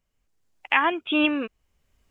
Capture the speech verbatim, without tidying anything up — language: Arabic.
عن تيم